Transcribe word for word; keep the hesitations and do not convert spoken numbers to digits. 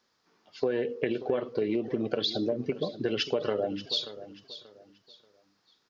Fue el cuarto y último transatlántico de los Cuatro Grandes.